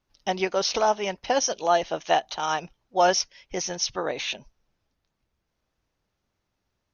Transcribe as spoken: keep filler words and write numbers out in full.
and Yugoslavian peasant life of that time was his inspiration.